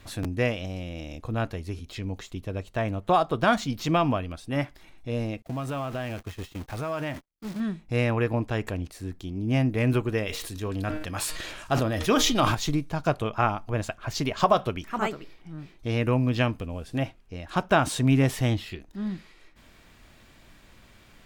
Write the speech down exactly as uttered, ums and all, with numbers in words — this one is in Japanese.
ますんで、えー、このあたりぜひ注目していただきたいのと、あと男子いちまんもありますね。えー、駒澤大学出身田澤廉、うんうんえー、オレゴン大会に続きにねん連続で出場になってます。あとね、女子の走り高とあごめんなさい走り幅跳び、幅跳び、うんえー、ロングジャンプのですね、えー、畑すみれ選手、うん